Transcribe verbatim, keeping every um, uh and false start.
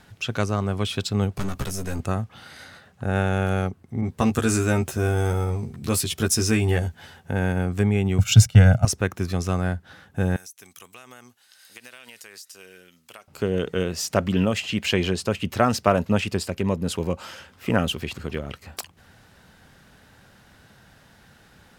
przekazane w oświadczeniu pana prezydenta. Pan prezydent dosyć precyzyjnie wymienił wszystkie aspekty związane z tym problemem. Generalnie to jest brak stabilności, przejrzystości, transparentności. To jest takie modne słowo finansów, jeśli chodzi o Arkę.